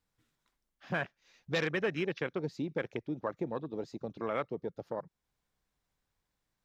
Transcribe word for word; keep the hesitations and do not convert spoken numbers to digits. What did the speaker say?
Eh, verrebbe da dire certo che sì, perché tu in qualche modo dovresti controllare la tua piattaforma.